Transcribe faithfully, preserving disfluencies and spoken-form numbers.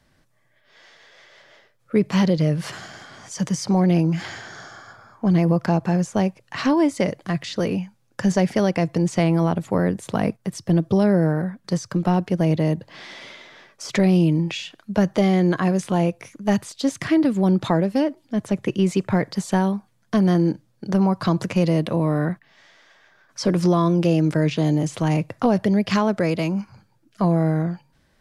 repetitive. So this morning when I woke up, I was like, how is it actually? Because I feel like I've been saying a lot of words like it's been a blur, discombobulated, strange. But then I was like, that's just kind of one part of it. That's like the easy part to sell. And then the more complicated or sort of long game version is like, oh, I've been recalibrating, or